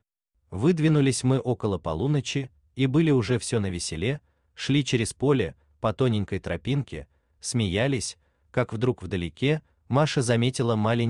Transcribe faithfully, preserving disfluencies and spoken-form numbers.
Выдвинулись мы около полуночи и были уже все навеселе, шли через поле по тоненькой тропинке, смеялись, как вдруг вдалеке Маша заметила маленький